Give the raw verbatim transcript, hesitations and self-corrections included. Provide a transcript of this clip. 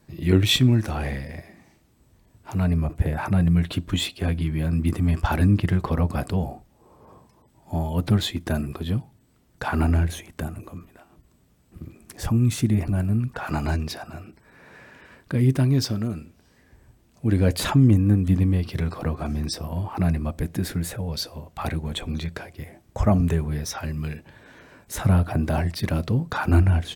열심을 다해 하나님 앞에 하나님을 기쁘시게 하기 위한 믿음의 바른 길을 걸어가도 어, 어떨 수 있다는 거죠? 가난할 수 있다는 겁니다. 성실히 행하는 가난한 자는, 그러니까 이 땅에서는 우리가 참 믿는 믿음의 길을 걸어가면서 하나님 앞에 뜻을 세워서 바르고 정직하게 코람데오의 삶을 살아간다 할지라도 가난할 수